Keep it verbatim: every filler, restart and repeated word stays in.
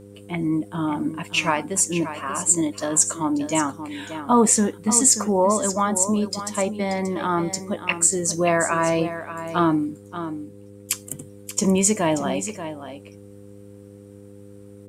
And um, I've tried this in the past, and it does calm me down. Oh, so this is cool. It wants me to type in, um, to put X's where I, um, to music I like.